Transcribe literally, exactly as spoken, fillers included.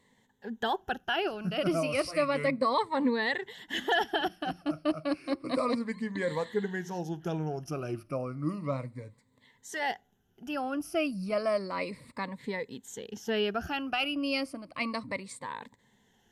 Dalk partyhonde, dis die eerste wat ek daarvan hoor. Vertel ons 'n bietjie meer, wat kan die mense als optel in hond se lyftaal en hoe werk dit? So, die hond se hele lyf kan vir jou iets sê. So, jy begin by die neus en dit eindig by die stert.